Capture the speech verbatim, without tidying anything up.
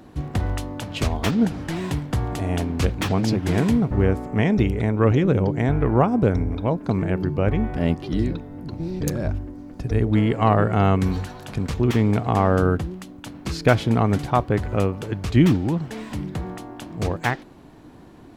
John. And once again with Mandy and Rogelio and Robin. Welcome, everybody. Thank you. Yeah. Today we are um, concluding our discussion on the topic of do or act